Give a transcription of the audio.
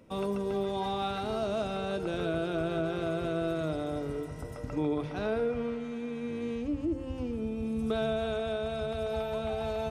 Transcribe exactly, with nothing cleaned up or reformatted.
محمد